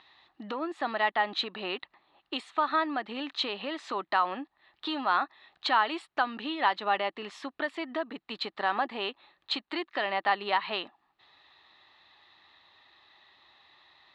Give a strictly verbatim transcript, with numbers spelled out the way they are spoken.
दोन सम्राटांची भेट इस्फहानमधील चेहेल सोटाऊन किंवा चाळीस स्तंभी राजवाड्यातील सुप्रसिद्ध भित्तिचित्रामध्ये चित्रित करण्यात आली आहे.